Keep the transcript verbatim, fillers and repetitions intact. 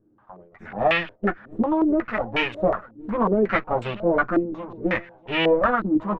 思いますね。で、その中でさ、今内閣改造と役員人事で、えー、新たに一番